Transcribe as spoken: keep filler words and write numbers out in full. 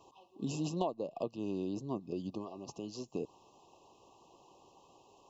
it's it's not that okay it's not that you don't understand, it's just that